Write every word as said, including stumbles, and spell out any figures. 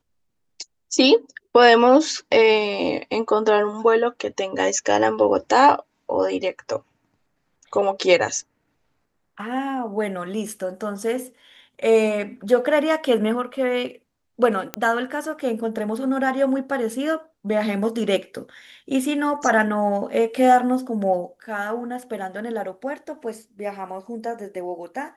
Sí, podemos eh, encontrar un vuelo que tenga escala en Bogotá o directo, como quieras. Ah, bueno, listo. Entonces, eh, yo creería que es mejor que, bueno, dado el caso que encontremos un horario muy parecido, viajemos directo. Y si no, para no eh, quedarnos como cada una esperando en el aeropuerto, pues viajamos juntas desde Bogotá